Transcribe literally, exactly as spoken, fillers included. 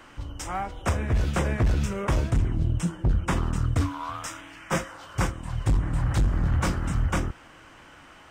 I stand, stand up.